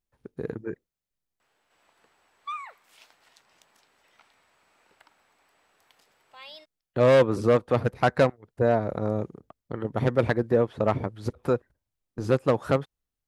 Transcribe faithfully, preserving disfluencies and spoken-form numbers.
ب- اه بالظبط، واحد حكم وبتاع. آه، انا بحب الحاجات دي قوي بصراحة، بالذات بالذات لو خمسة.